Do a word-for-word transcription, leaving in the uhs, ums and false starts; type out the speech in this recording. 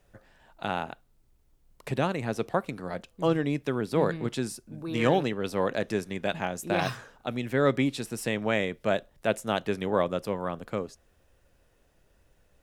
Uh, Kidani has a parking garage underneath the resort, mm-hmm. which is Weird. the only resort at Disney that has that. Yeah. I mean, Vero Beach is the same way, but that's not Disney World. That's over on the coast.